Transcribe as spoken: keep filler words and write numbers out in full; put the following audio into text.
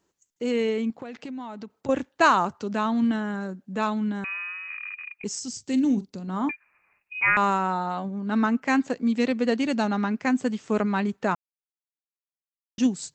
ehm, in qualche modo portato da un da un e sostenuto, no, da una mancanza mi verrebbe da dire da una mancanza di formalità. Gius